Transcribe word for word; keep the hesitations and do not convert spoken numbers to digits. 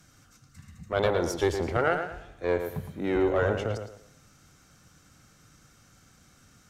My name is Jason Turner. If you are interested